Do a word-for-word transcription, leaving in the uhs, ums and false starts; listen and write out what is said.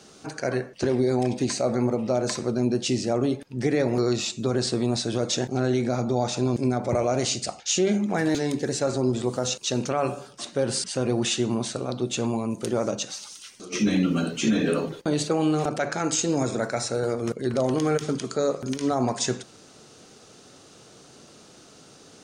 care trebuie un pic să avem răbdare să vedem decizia lui. Greu își doresc să vină să joace în Liga a doua și nu neapărat la Reșița. Și mai ne interesează un mijlocaș central. Sper să reușim să-l aducem în perioada aceasta. Cine-i numele? Cine-i de rău? Este un atacant și nu aș vrea ca să îi dau numele pentru că n-am acceptat.